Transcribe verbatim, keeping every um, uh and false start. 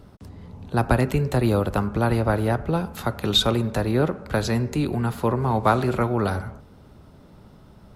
La paret interior d'amplària variable fa que el sòl interior presenti una forma oval irregular.